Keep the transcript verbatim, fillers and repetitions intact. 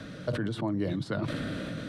after just one game, so.